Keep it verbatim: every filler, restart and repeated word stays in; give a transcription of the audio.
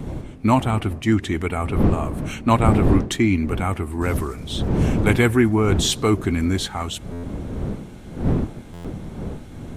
Not out of duty, but out of love. Not out of routine, but out of reverence. Let every word spoken in this house